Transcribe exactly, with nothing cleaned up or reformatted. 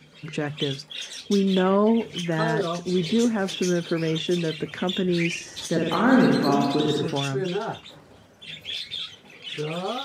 objectives. We know that we do have some information that the companies that are involved with the forum